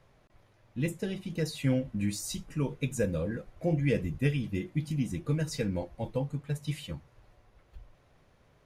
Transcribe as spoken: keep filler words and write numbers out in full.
L'estérification du cyclohexanol conduit à des dérivés utilisés commercialement en tant que plastifiants.